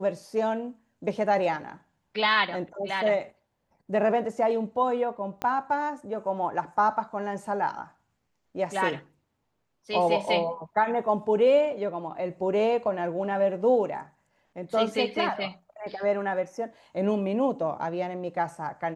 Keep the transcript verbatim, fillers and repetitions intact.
versión vegetariana. Claro, Entonces, claro. de repente si hay un pollo con papas, yo como las papas con la ensalada. Y así. Claro. Sí, o, sí, sí. o carne con puré, yo como el puré con alguna verdura. Entonces, sí, sí, claro, sí, sí. tiene que haber una versión. En un minuto habían en mi casa carne